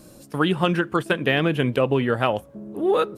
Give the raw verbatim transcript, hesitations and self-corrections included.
three hundred percent damage and double your health. What?